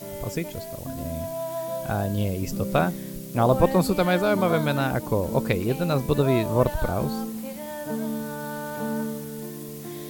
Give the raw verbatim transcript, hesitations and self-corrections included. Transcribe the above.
Asi čo stále nie je, a nie je istota. Ale potom sú tam aj zaujímavé mená ako, ok, jedenásťbodový WordPress.